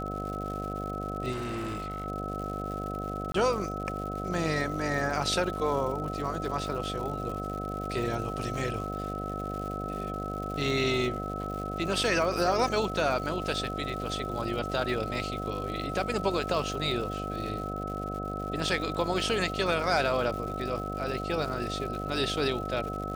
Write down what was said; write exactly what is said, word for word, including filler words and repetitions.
Y yo me, me acerco últimamente más a lo segundo que a lo primero. Y, y no sé, la, la verdad me gusta me gusta ese espíritu así como libertario de México y, y también un poco de Estados Unidos. Y, y no sé, como que soy una izquierda rara ahora, porque lo, a la izquierda no le, no le suele gustar